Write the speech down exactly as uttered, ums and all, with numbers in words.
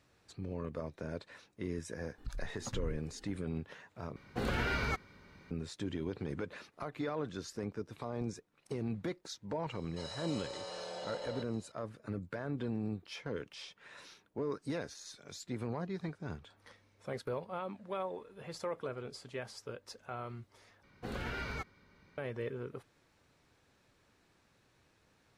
More about that is a, a historian, Stephen, um, in the studio with me. But archaeologists think that the finds in Bix Bottom near Henley are evidence of an abandoned church. Well, yes, Stephen, why do you think that? Thanks, Bill. Um, well, the historical evidence suggests that um, the, the, the